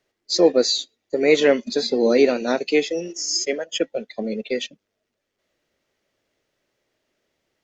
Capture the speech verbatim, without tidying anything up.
Syllabus: The major emphasis is laid on navigation, seamanship and communication.